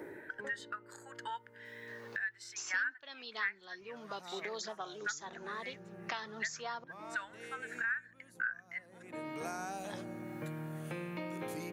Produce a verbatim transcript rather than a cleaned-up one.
Dus ook goed op uh, de signalen. Sempre mirant la llum vaporosa del lucernari que anunciava. De toon van de vraag en, en